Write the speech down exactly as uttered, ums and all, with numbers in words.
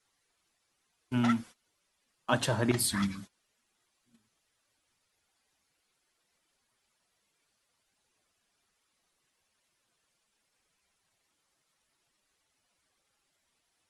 हम्म। अच्छा, हरीश सिंह।